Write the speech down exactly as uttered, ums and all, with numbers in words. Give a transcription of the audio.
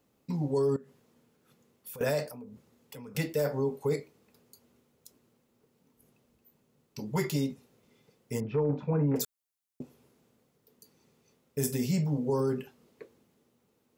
word for that. I'm gonna, I'm gonna get that real quick. The wicked in Job twenty is the Hebrew word